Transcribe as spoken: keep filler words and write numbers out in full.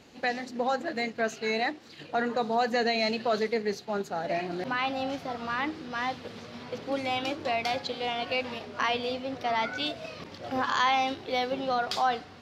Parents बहुत ज़्यादा interest ले रहे हैं और उनका बहुत ज़्यादा यानी पॉजिटिव रिस्पॉन्स आ रहा है हमें। My name is Armaan, my school name is paradise children academy, I live in Karachi, I am eleven year old.